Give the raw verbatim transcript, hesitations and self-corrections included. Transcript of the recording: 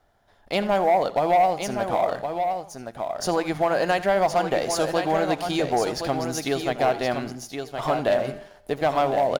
And my wallet. My wallet's and in my the car. Wallet. My wallet's in the car. So like if one of, and I drive a so Hyundai. Like so if like one of the Kia boys comes and steals my goddamn Hyundai, they've got my wallet.